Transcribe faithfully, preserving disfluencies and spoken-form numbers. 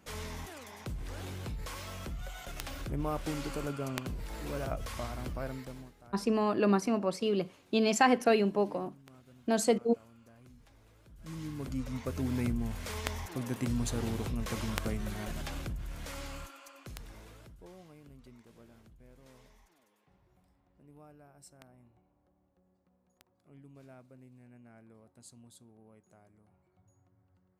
May mga punto talagang wala, parang pakiramdam mo tayo. Máximo, lo máximo posible. Y en esas estoy un poco. No sé tú. Yun yung magiging patunay mo pagdating mo sa rurok ng tagumpay na yan. Oo, ngayon nandyan ka pa lang, pero maniwala ka sa akin. Ang lumalaban ay nananalo at ang sumusuko ay talo.